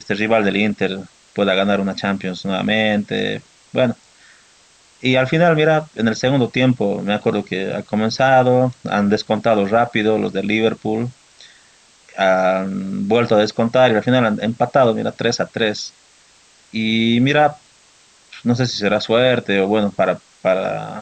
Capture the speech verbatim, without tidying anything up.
este rival del Inter pueda ganar una Champions nuevamente. Bueno, y al final, mira, en el segundo tiempo, me acuerdo que ha comenzado, han descontado rápido los de Liverpool, han vuelto a descontar y al final han empatado, mira, tres a tres. Y mira, no sé si será suerte o bueno, para, para